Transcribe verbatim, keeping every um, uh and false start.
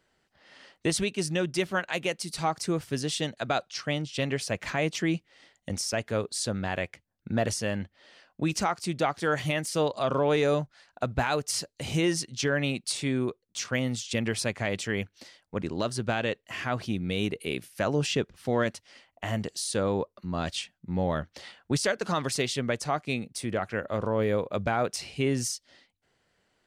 This week is no different. I get to talk to a physician about transgender psychiatry and psychosomatic medicine. We talk to Doctor Hansel Arroyo about his journey to transgender psychiatry, what he loves about it, how he made a fellowship for it, and so much more. We start the conversation by talking to Doctor Arroyo about his